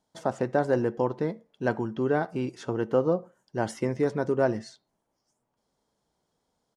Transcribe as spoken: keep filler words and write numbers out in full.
facetas del deporte, la cultura y, sobre todo, las ciencias naturales.